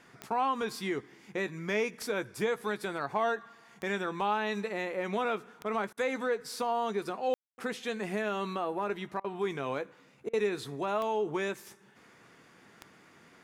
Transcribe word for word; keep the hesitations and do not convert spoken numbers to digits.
I promise you, it makes a difference in their heart and in their mind. And one of one of my favorite songs is an old Christian hymn. A lot of you probably know it. It is well with